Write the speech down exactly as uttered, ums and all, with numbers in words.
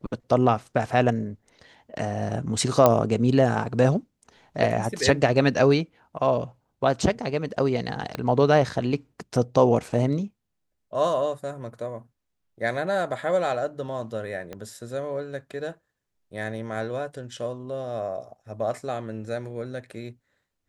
بتطلع بقى فعلا آه، موسيقى جميلة عجباهم. آه، بتحس هتشجع بقيمته. جامد قوي. اه، وهتشجع جامد قوي يعني، الموضوع ده هيخليك تتطور، فاهمني؟ اه اه فاهمك طبعا. يعني انا بحاول على قد ما اقدر يعني، بس زي ما بقول لك كده، يعني مع الوقت ان شاء الله هبقى اطلع من زي ما بقول لك ايه،